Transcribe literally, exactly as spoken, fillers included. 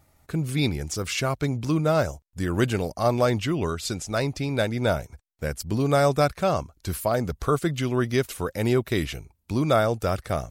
Convenience of shopping Blue Nile, the original online jeweler since nineteen ninety-nine. That's Blue Nile dot com to find the perfect jewelry gift for any occasion. Blue Nile dot com.